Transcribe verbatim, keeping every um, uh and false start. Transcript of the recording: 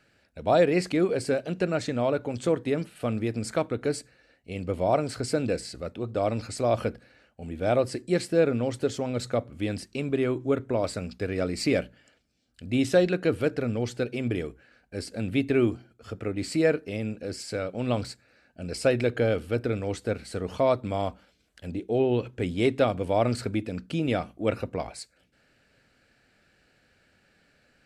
Nou, BioRescue is 'n internasionale konsortium van wetenskaplikes en bewaringsgesindes wat ook daarin geslaag het om die wêreld se eerste renosterswangerskap weens embrio-oorplasing te realiseer. Die suidelike wit renoster embrio is in vitro geproduseer en is uh, onlangs in 'n suidelike wit renoster surrogaatma in die Ol Pejeta bewaringsgebied in Kenia oorgeplaas.